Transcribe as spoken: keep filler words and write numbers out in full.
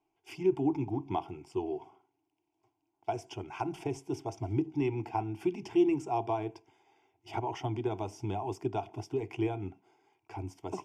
Viel Boden gut machen, so, weißt schon, Handfestes, was man mitnehmen kann für die Trainingsarbeit. Ich habe auch schon wieder was mehr ausgedacht, was du erklären kannst, was